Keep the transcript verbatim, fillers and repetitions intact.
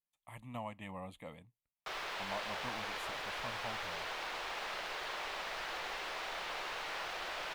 I had no idea where I was going. And my, my daughter was excited. I was trying to hold her.